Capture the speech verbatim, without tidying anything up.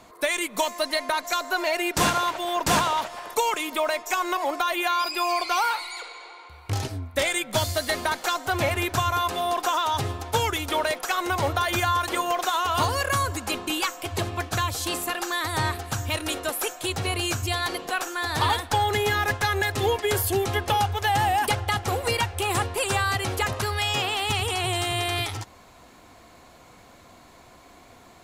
तेरी गुत्त जिड्डा कद मेरी बारह बोर दा, घोड़ी जोड़े कन्न मुंडा यार जोड़दा। तेरी गुत्त जिड्डा कद मेरी बारह बोर दा, घोड़ी जोड़े कन्न मुंडा यार जोड़दा। रोंद जिड्डी अख च पटाशी शर्मा, हिरनी तो सिक्खी तेरी जान करना। पौनी यार काने तू भी सूट टॉप दे, जट्टा तू भी रखे हथियार चक में।